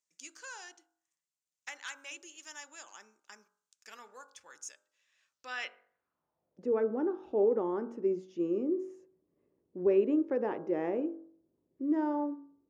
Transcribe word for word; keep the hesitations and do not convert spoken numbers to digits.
You could, and I maybe even I will. I'm I'm gonna work towards it. But do I want to hold on to these jeans, waiting for that day? No,